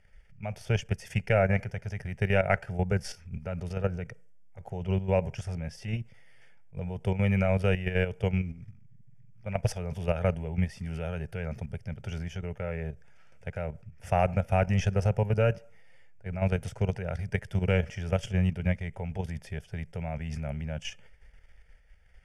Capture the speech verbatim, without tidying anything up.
má to svoje špecifika a nejaké také kritériá, ak vôbec dať do zarady, tak ako odrodu alebo čo sa zmestí. Lebo to umenie naozaj je o tom napasovať na tú záhradu a umiestniť ju v záhrade. To je na tom pekné, pretože zvyšok roka je taká fádna, fádnejšia, dá sa povedať. Tak naozaj to skôr o tej architektúre, čiže začleniť do nejakej kompozície, vtedy to má význam. Ináč